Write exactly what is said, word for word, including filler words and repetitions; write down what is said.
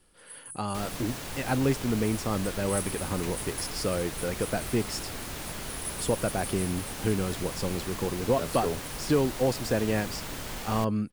Uh, at least in the meantime that they were able to get the one hundred watt fixed. So they got that fixed, swapped that back in. Who knows what song is recorded with what, That's but cool. Still awesome sounding amps. Um,